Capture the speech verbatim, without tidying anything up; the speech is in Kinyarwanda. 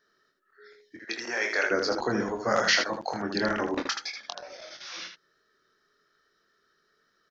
bibiliya igaragaza ko yehova ashaka ko mugirana ubucuti